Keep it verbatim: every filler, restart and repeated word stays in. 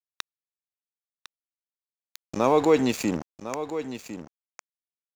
новогодний фильм новогодний фильм